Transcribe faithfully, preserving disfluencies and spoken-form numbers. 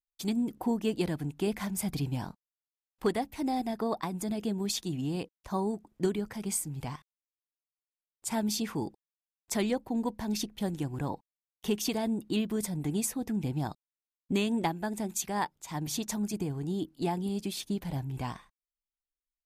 는 고객 여러분께 감사드리며 보다 편안하고 안전하게 모시기 위해 더욱 노력하겠습니다. 잠시 후 전력 공급 방식 변경으로 객실 안 일부 전등이 소등되며 냉난방 장치가 잠시 정지되오니 양해해 주시기 바랍니다.